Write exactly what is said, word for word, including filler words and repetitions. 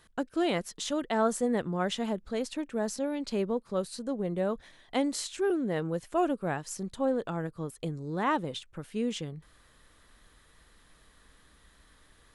A glance showed Allison that Marcia had placed her dresser and table close to the window and strewn them with photographs and toilet articles in lavish profusion.